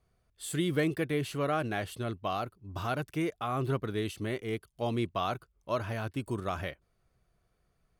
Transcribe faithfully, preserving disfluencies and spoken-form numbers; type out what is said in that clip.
سری Venkateshwara national park Bharat کے آندھرا پردیش میں ایک قومی پارک اور حیاتی کرہ ہے۔